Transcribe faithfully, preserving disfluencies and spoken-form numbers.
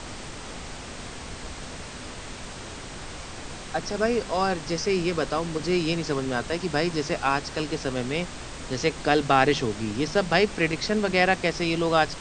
अच्छा भाई, और जैसे ये बताओ, मुझे ये नहीं समझ में आता है कि भाई जैसे आजकल के समय में, जैसे कल बारिश होगी, ये सब भाई प्रिडिक्शन वगैरह कैसे ये लोग आज